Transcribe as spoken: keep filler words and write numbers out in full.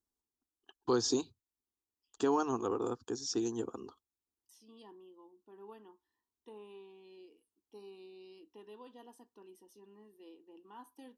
Pues sí, qué bueno, la verdad, que se siguen llevando. Sí, amigo, pero bueno, te, te, te debo ya las actualizaciones de, del máster.